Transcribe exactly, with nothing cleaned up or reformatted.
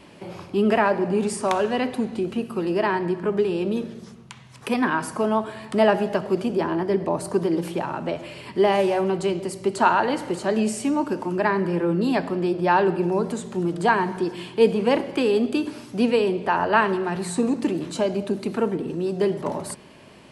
in grado di risolvere tutti i piccoli grandi problemi che nascono nella vita quotidiana del Bosco delle Fiabe. Lei è un agente speciale, specialissimo, che con grande ironia, con dei dialoghi molto spumeggianti e divertenti, diventa l'anima risolutrice di tutti i problemi del bosco.